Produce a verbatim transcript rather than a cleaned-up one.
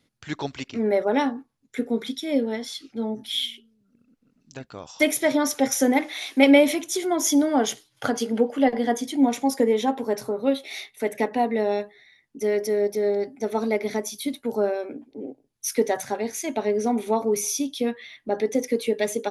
Plus compliqué. Mais voilà, plus compliqué, ouais. Donc, d'accord. D'expérience personnelle. Mais, mais effectivement, sinon, je pratique beaucoup la gratitude. Moi, je pense que déjà, pour être heureux, il faut être capable euh, de, de, de, d'avoir la gratitude pour euh, ce que tu as traversé. Par exemple, voir aussi que bah, peut-être que tu es passé par